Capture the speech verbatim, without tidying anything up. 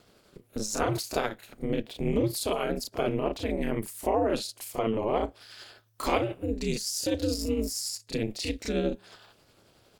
Samstag mit null zu eins bei Nottingham Forest verlor, konnten die Citizens den Titel